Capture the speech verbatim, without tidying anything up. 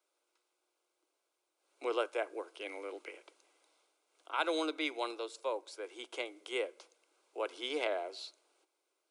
We'll let that work in a little bit. I don't want to be one of those folks that he can't get what he has